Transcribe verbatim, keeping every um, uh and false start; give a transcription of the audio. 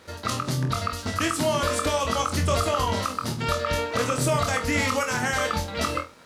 This one is called Mosquito Song. It's a song I did when I heard